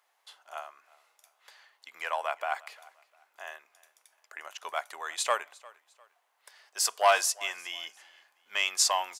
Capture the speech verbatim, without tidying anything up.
um, you can get all that back and pretty much go back to where you started. This applies in the main song